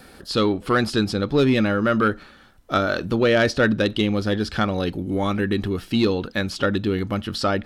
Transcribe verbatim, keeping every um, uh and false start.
So, for instance, in Oblivion, I remember uh, the way I started that game was I just kind of like wandered into a field and started doing a bunch of side